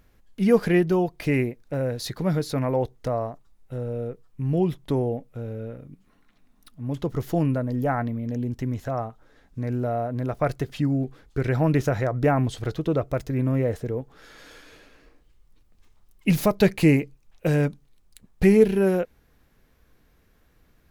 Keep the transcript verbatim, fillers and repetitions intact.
Io credo che, eh, siccome questa è una lotta eh, molto, eh, molto profonda negli animi, nell'intimità, nella, nella parte più, più recondita che abbiamo, soprattutto da parte di noi etero, il fatto è che eh, per